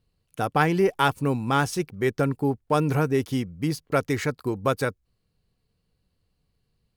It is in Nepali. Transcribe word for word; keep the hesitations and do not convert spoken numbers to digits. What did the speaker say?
तपाईँले आफ्नो मासिक वेतनको पन्ध्रदेखि बिस प्रतिशतको बचत